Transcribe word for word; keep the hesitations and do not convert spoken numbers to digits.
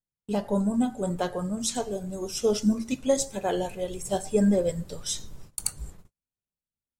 La comuna cuenta con un salón de usos múltiples para la realización de eventos.